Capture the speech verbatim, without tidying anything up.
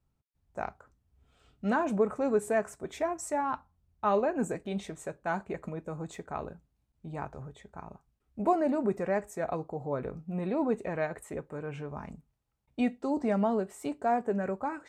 Так, наш бурхливий секс почався, але не закінчився так, як ми того чекали. Я того чекала. Бо не любить ерекція алкоголю, не любить ерекція переживань. І тут я мала всі карти на руках,